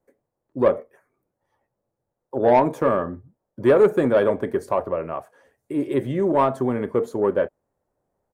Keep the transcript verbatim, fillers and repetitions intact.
look, long term, the other thing that I don't think gets talked about enough, if you want to win an Eclipse Award that